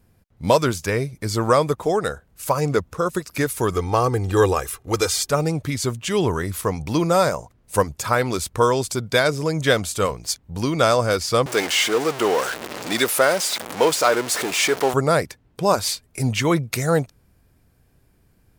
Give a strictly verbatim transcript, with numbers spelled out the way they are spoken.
Mother's Day is around the corner. Find the perfect gift for the mom in your life with a stunning piece of jewelry from Blue Nile. From timeless pearls to dazzling gemstones, Blue Nile has something she'll adore. Need it fast? Most items can ship overnight. Plus, enjoy guaranteed